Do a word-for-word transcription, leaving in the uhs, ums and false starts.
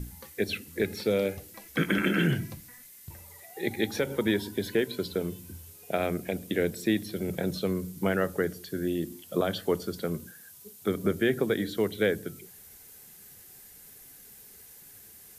it's it's uh, except for the escape system um, and you know its seats and, and some minor upgrades to the life support system, the the vehicle that you saw today, the